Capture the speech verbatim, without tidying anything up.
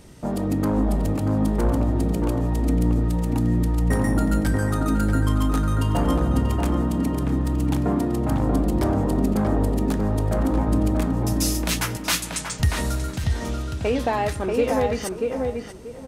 Hey you guys, I'm hey getting guys. ready. I'm getting ready.